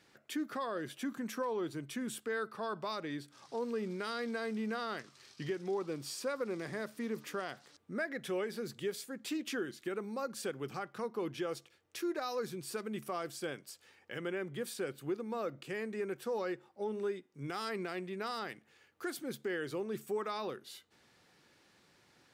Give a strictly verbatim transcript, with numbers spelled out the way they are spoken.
Two cars, two controllers, and two spare car bodies, only nine ninety-nine. You get more than seven and a half feet of track. Megatoys has gifts for teachers. Get a mug set with hot cocoa, just two dollars and seventy-five cents. M and M gift sets with a mug, candy, and a toy, only nine ninety-nine. Christmas bears, only four dollars.